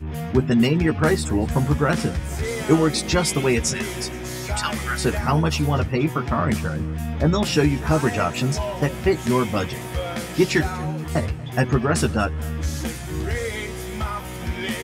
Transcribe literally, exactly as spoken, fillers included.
with the Name Your Price tool from Progressive. It works just the way it sounds. You tell Progressive how much you want to pay for car insurance, and they'll show you coverage options that fit your budget. Get your pay at progressive dot com.